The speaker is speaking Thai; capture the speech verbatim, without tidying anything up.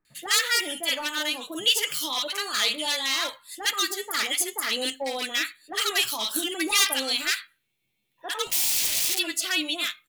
แล้วห้าถึงเจ็ดวันอะไรของคุณนี่ฉันขอไปตั้งหลายเดือนแล้วแล้วตอนฉันจ่ายแล้วฉันจ่ายเงินโอนนะแล้วทำไมขอคืนมันยากจังเลยฮะแล้วต้องนี่มันใช่ไหมเนี่ย